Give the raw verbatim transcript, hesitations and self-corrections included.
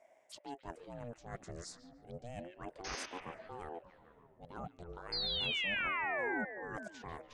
Speak of healing torches, indeed one cannot speak of healing without admiring nature or the church.